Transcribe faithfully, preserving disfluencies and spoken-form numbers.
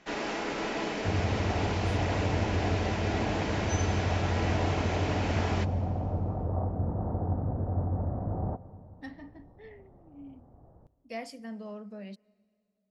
Gerçekten doğru böyle.